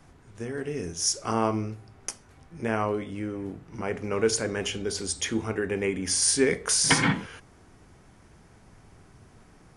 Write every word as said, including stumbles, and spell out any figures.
There it is. Um, now you might have noticed I mentioned this is two hundred eighty-six.